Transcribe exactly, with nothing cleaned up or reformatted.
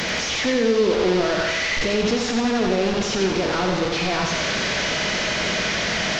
true, or they just want a way to get out of the past.